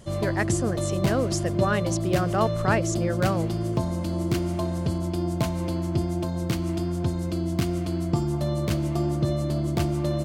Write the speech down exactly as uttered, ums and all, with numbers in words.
Your Excellency knows that wine is beyond all price near Rome.